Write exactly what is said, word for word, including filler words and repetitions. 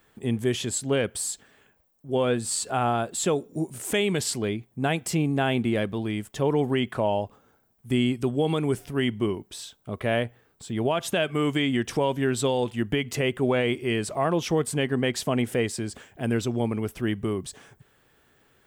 in Vicious Lips was, uh, so famously, nineteen ninety, I believe, Total Recall, the, the woman with three boobs, okay? So you watch that movie, you're twelve years old, your big takeaway is Arnold Schwarzenegger makes funny faces, and there's a woman with three boobs.